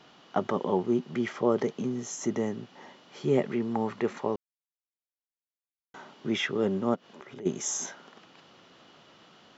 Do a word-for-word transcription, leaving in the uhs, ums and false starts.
About a week before the incident, he had removed the following, which were not placed.